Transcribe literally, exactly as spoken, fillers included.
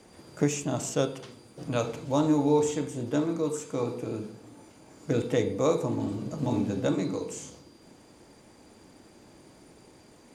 Krishna said that one who worships the demigods go to, will take birth among, among the demigods.